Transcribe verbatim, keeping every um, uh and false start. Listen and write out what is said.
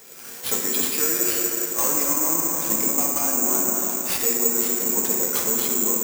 So if you're just curious, already on them, thinking about buying one, stay with us and we'll take a closer look